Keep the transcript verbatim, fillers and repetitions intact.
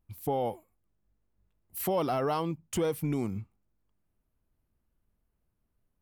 for fall around twelve noon.